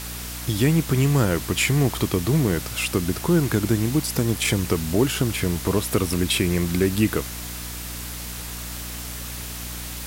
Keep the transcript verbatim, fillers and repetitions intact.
Я не понимаю, почему кто-то думает, что биткоин когда-нибудь станет чем-то большим, чем просто развлечением для гиков.